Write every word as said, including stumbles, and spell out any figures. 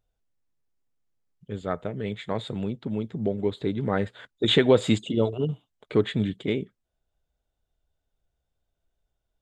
Exatamente. Nossa, muito, muito bom. Gostei demais. Você chegou a assistir algum que eu te indiquei?